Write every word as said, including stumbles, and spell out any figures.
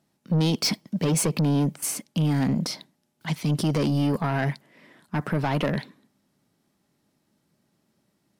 meet basic needs, and I thank you that you are our provider.